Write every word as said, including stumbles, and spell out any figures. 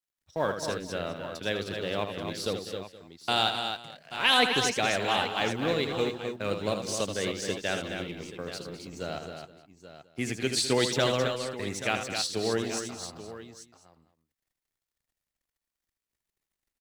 parts, and uh, today was a day off for me. So uh, I like this guy a lot. I really hope I would love to someday sit down and meet him in person. He's uh, he's a good storyteller, and he's got some stories. Um,